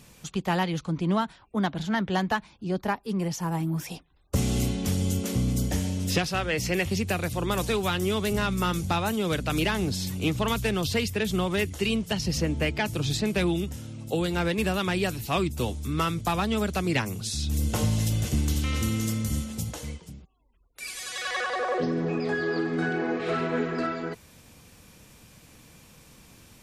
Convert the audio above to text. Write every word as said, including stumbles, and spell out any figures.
hospitalarios continúa, una persona en planta y otra ingresada en U C I. Xa sabes, se necesitas reformar o teu baño, ven a Mampabaño Bertamiráns. Infórmate no seis tres nove, trinta, sesenta e catro, sesenta e un ou en Avenida da Maía dezaoito. Mampabaño Bertamiráns.